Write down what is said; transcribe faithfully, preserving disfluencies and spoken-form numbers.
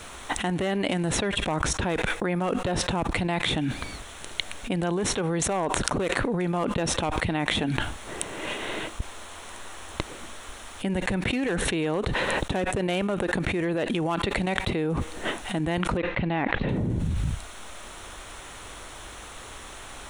and then in the search box type remote desktop connection. In the list of results, click remote desktop connection. In the computer field, type the name of the computer that you want to connect to, and then click connect.